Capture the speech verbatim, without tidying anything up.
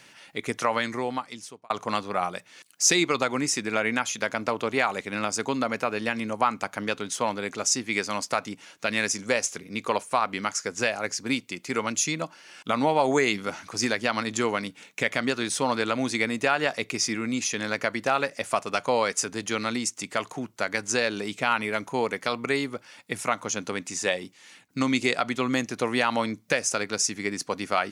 e che trova in Roma il suo palco naturale. Se i protagonisti della rinascita cantautoriale, che nella seconda metà degli anni novanta ha cambiato il suono delle classifiche, sono stati Daniele Silvestri, Niccolò Fabi, Max Gazzè, Alex Britti, Tiro Mancino, la nuova wave, così la chiamano i giovani, che ha cambiato il suono della musica in Italia e che si riunisce nella capitale, è fatta da Coez, dei giornalisti, Calcutta, Gazzelle, I Cani, Rancore, Calbrave e Franco centoventisei, nomi che abitualmente troviamo in testa alle classifiche di Spotify.